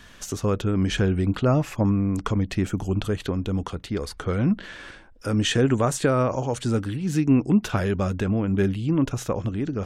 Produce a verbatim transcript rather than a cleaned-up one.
Das ist heute Michelle Winkler vom Komitee für Grundrechte und Demokratie aus Köln. Äh, Michelle, du warst ja auch auf dieser riesigen Unteilbar-Demo in Berlin und hast da auch eine Rede